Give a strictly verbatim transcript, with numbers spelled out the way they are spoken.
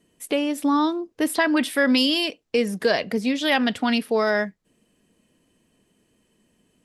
stays long this time, which for me is good because usually I'm a twenty-four